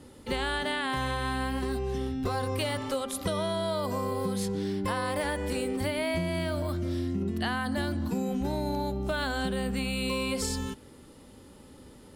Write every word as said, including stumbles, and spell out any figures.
Perquè tots dos ara tindreu tant en comú per dir